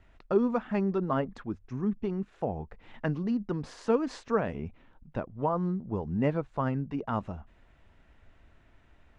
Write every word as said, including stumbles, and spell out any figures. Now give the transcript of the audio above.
overhang the night with drooping fog, and lead them so astray that one will never find the other.